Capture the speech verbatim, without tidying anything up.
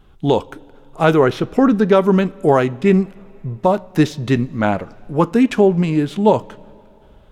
Look, either I supported the government or I didn't, but this didn't matter. What they told me is, look,